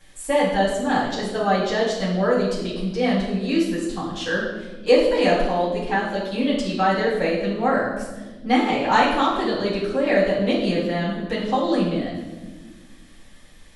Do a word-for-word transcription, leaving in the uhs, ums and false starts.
said thus much, as though I judged them worthy to be condemned who use this tonsure, if they uphold the Catholic unity by their faith and works. Nay, I confidently declare that many of them have been holy men.